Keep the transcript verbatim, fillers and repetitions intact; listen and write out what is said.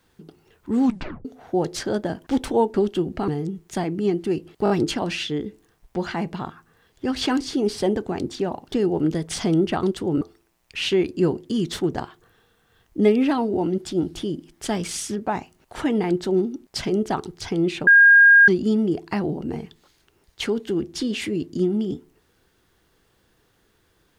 入火车的不脱口主办们在面对管教时不害怕，要相信神的管教对我们的成长主是有益处的，能让我们警惕，在失败困难中成长成熟，是因你爱我们。求主继续引领